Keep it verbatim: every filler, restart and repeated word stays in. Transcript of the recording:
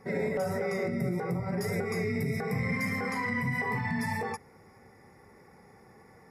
हरे